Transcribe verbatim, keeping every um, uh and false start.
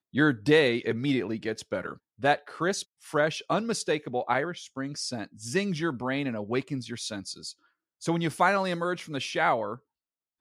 your day immediately gets better. That crisp, fresh, unmistakable Irish Spring scent zings your brain and awakens your senses. So when you finally emerge from the shower,